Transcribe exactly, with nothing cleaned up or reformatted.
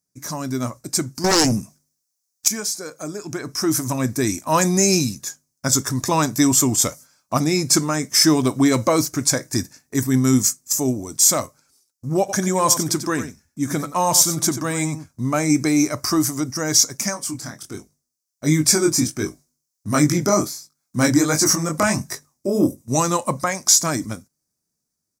kind enough to bring just a, a little bit of proof of I D. I need, as a compliant deal sourcer, I need to make sure that we are both protected if we move forward. So what, what can you ask them to bring? bring? You can, you can ask them to bring maybe a proof of address, a council tax bill, a utilities bill, maybe both, maybe a letter from the bank, or why not a bank statement?